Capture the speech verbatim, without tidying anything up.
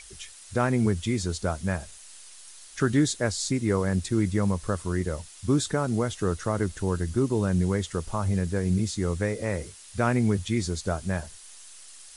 dining with jesus dot net. Traduce este sitio en tu idioma preferido. Busca nuestro traductor de Google en nuestra página de inicio va, dining with jesus dot net.